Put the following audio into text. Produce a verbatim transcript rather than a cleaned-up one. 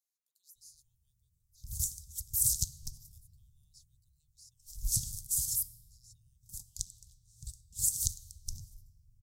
because this is what my brother did last week, and he was saying this is something